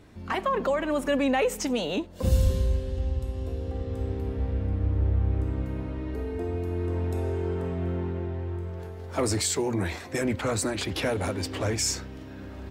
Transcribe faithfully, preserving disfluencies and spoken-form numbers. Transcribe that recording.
I thought Gordon was gonna be nice to me. That was extraordinary. The only person that actually cared about this place